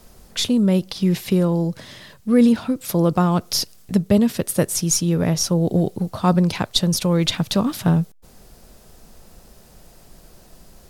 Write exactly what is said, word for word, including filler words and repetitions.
actually make you feel really hopeful about the benefits that C C U S or, or, or carbon capture and storage have to offer?